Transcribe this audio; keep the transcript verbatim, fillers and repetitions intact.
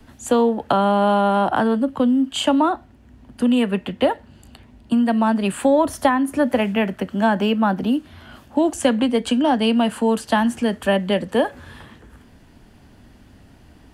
So அது வந்து கொஞ்சமாக துணியை விட்டுட்டு இந்த மாதிரி ஃபோர் ஸ்டாண்ட்ஸில் த்ரெட் எடுத்துக்கோங்க. அதே மாதிரி ஹூக்ஸ் எப்படி தைச்சிங்களோ அதே மாதிரி ஃபோர் ஸ்டாண்ட்ஸில் த்ரெட் எடுத்து